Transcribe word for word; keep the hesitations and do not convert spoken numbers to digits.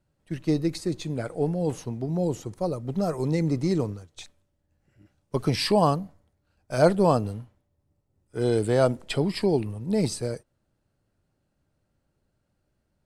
Türkiye'deki seçimler o mu olsun, bu mu olsun falan, bunlar önemli değil onlar için. Bakın şu an Erdoğan'ın veya Çavuşoğlu'nun neyse